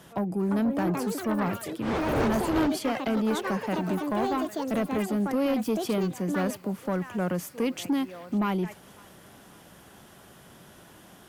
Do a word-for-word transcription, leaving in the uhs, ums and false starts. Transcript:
ogólnym tańcu słowackim. Nazywam się Eliszka Herbikowa, reprezentuję dziecięcy zespół folklorystyczny Mali